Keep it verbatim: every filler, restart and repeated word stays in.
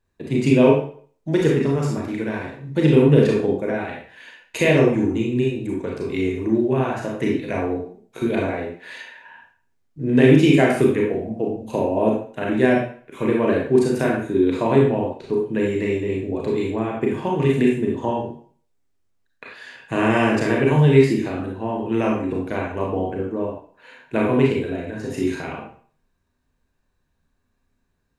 จริงๆแล้วไม่จำเป็นต้องนั่งสมาธิก็ได้ไม่จำเป็นต้องเดินจงกรมก็ได้แค่เราอยู่นิ่งๆอยู่กับตัวเองรู้ว่าสติเราคืออะไรในวิธีการฝึกเดี๋ยวผมผมขออนุญาตเขาเรียกว่าอะไรพูดสั้นๆคือเขาให้มองตัวในในในหัวตัวเองว่าเป็นห้องเล็กๆหนึ่งห้อง อ่าจากนั้นเป็นห้องเล็กๆสีขาวหนึ่งห้องเราอยู่ตรงกลางเรามองไปรอบๆเราก็ไม่เห็นอะไรนอกจากสีขาว